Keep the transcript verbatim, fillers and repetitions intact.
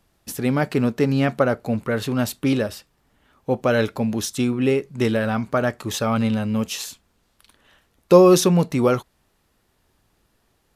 extrema que no tenía para comprarse unas pilas o para el combustible de la lámpara que usaban en las noches. Todo eso motivó al